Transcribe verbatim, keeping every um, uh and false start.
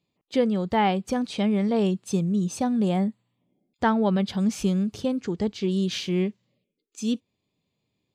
这纽带将全人类紧密相连。当我们承行天主的旨意时，即